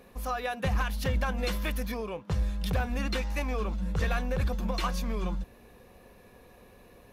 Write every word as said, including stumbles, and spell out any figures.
Sayende her şeyden nefret ediyorum. Gidenleri beklemiyorum, gelenleri kapımı açmıyorum.